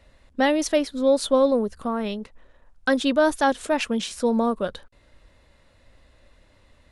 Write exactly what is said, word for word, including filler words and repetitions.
Mary's face was all swollen with crying, and she burst out afresh when she saw Margaret.